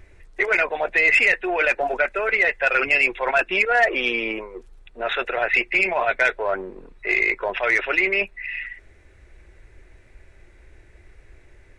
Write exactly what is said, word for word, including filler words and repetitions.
Y bueno, como te decía, estuvo la convocatoria, esta reunión informativa, y nosotros asistimos acá con, eh, con Fabio Folini.